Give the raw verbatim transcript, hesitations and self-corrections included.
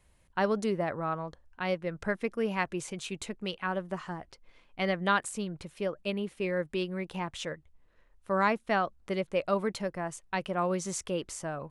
I will do that, Ronald. I have been perfectly happy since you took me out of the hut, and have not seemed to feel any fear of being recaptured, for I felt that if they overtook us, I could always escape so.